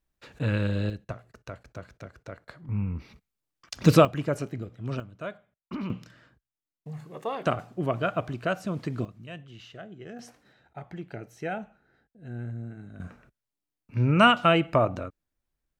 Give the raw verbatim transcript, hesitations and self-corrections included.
E, tak, tak, tak, tak, tak. Mm. To co, aplikacja tygodnia? Możemy, tak? Chyba tak. Tak, uwaga, aplikacją tygodnia dzisiaj jest aplikacja e, na iPada.